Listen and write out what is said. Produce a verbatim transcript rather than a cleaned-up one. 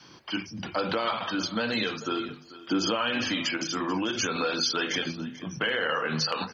to adopt as many of the design features of religion as they can bear in some